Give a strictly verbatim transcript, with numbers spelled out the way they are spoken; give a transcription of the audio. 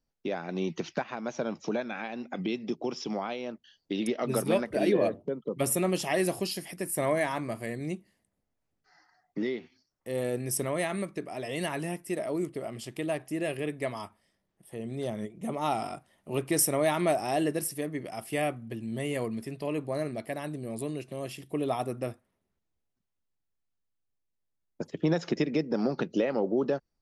يعني تفتحها مثلا فلان عن بيدي كورس معين، يجي يأجر منك بالظبط ال- ايوه. السنتر. بس انا مش عايز اخش في حته ثانويه عامه، فاهمني؟ ليه؟ آه، ان ثانويه عامه بتبقى العين عليها كتير قوي، وبتبقى مشاكلها كتيره غير الجامعه، فاهمني؟ يعني الجامعه وغير كده الثانويه عامه اقل درس فيها بيبقى فيها بالمية والميتين طالب، وانا المكان عندي ما اظنش ان هو يشيل كل العدد ده. بس في ناس كتير جدا ممكن تلاقيها موجودة